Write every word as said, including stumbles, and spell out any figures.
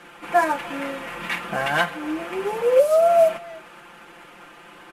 Papi. Ah.